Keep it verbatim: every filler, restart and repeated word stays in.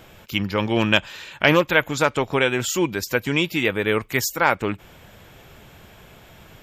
Kim Jong-un. Ha inoltre accusato Corea del Sud e Stati Uniti di avere orchestrato il